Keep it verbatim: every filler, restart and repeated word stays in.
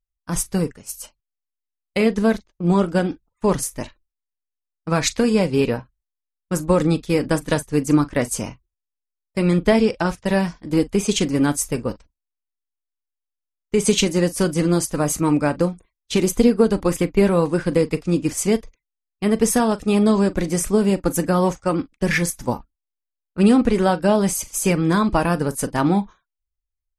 а стойкость. Эдвард Морган Форстер. «Во что я верю». В сборнике «Да здравствует демократия». Комментарий автора, две тысячи двенадцатый год. В тысяча девятьсот девяносто восьмом году, через три года после первого выхода этой книги в свет, я написала к ней новое предисловие под заголовком «Торжество». В нем предлагалось всем нам порадоваться тому,